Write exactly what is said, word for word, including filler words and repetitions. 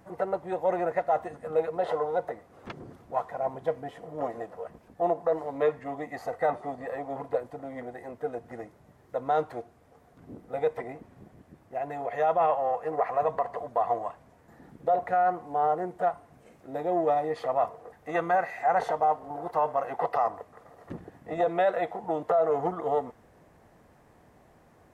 inta la kuyo qorigana ka qaatay meesha looga tagay waa karaamo jab meesha ugu weyneed way unug dhan oo meel joogay iyo sarkaalkoodii ayagoo hurda inta loo yimaaday inta la dilay dhamaantood laga tagay yani waxyaabaha oo in wax laga barto u baahan waa dalkan maalinta laga waayo shabaab iyo meel xero shabaab lagu tababar ay ku taalo iyo meel ay ku dhuntaan oo hul oo